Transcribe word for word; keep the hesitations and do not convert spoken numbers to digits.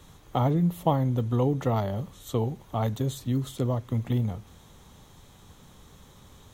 I didn't find the blow dryer, so I just used the vacuum cleaner.